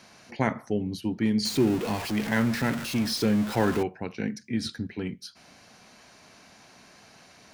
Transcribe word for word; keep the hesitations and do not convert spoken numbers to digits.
platforms will be installed after the Amtrak Keystone Corridor project is complete.